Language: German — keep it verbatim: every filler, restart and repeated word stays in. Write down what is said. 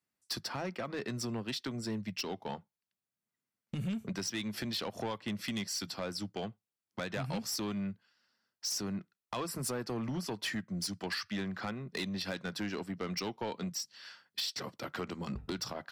total gerne in so einer Richtung sehen wie Joker. Mhm. Und deswegen finde ich auch Joaquin Phoenix total super, weil der mhm. auch so ein, so ein Außenseiter-Loser-Typen super spielen kann. Ähnlich halt natürlich auch wie beim Joker. Und ich glaube, da könnte man ultra